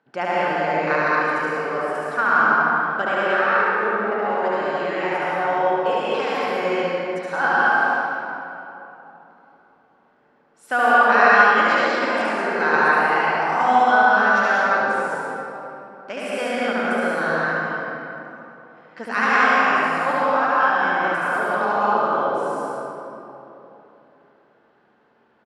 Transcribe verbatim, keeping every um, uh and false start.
definitely very optimistic for what's to come. But if I look at over the year as a whole, it has been tough. So I eventually came to realize that all of my troubles, they stem from misalignment. Because I had so caught up in my so-called goals